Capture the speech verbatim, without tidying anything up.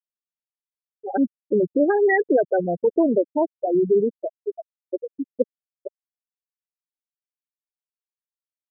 あ、でも市販のやつだったらもうほとんどパスタ茹でるしかしてないけど、